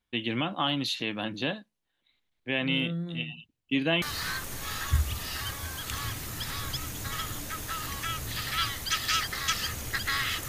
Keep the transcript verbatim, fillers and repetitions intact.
girmen aynı şey bence. Ve hani e, Hmm. birden